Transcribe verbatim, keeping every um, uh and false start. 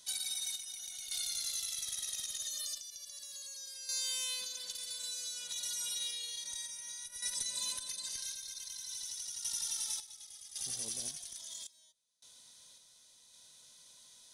Hold on.